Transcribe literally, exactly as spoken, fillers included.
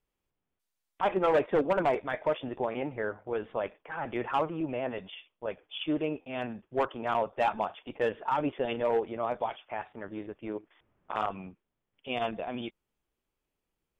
I, you know, like, so one of my, my questions going in here was like, God, dude, how do you manage, like, shooting and working out that much? Because obviously I know, you know, I've watched past interviews with you, um, and, I mean,